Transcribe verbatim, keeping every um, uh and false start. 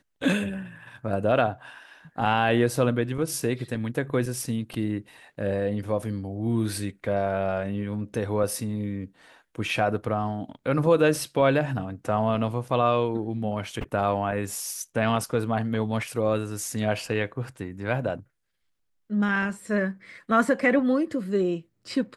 Vai adorar. Ah, e eu só lembrei de você, que tem muita coisa assim que é, envolve música e um terror assim puxado pra um. Eu não vou dar spoiler, não, então eu não vou falar o, o monstro e tal, mas tem umas coisas mais meio monstruosas assim, eu acho que você ia curtir, de verdade. Massa. Nossa, eu quero muito ver. Tipo,